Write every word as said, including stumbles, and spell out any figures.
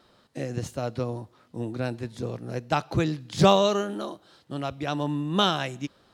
ed è stato un grande giorno. E da quel giorno non abbiamo mai